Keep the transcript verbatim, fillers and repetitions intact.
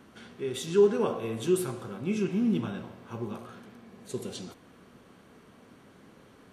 市場ではじゅうさんからにじゅうにミリまでのハブが存在します。